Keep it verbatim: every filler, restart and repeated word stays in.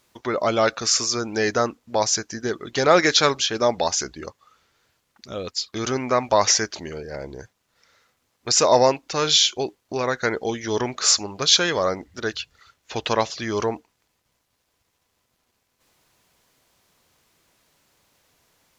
çok böyle alakasız ve neyden bahsettiği de genel geçer bir şeyden bahsediyor. Evet. Üründen bahsetmiyor yani. Mesela avantaj olarak hani o yorum kısmında şey var, hani direkt fotoğraflı yorum